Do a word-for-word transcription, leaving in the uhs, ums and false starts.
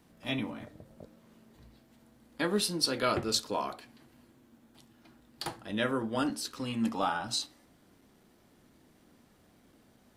Anyway, ever since I got this clock, I never once cleaned the glass.